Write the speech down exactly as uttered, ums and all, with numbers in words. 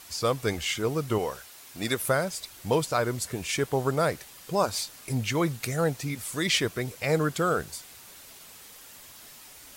Something she'll adore. Need it fast? Most items can ship overnight. Plus, enjoy guaranteed free shipping and returns.